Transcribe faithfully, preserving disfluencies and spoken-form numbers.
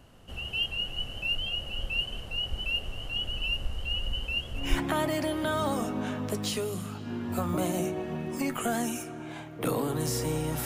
I didn't know that you would make me cry. Don't wanna see you